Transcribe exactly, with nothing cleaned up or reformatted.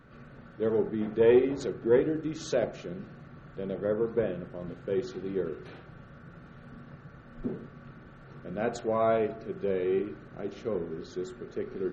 There will be days of greater deception than have ever been upon the face of the earth. And that's why today I chose this particular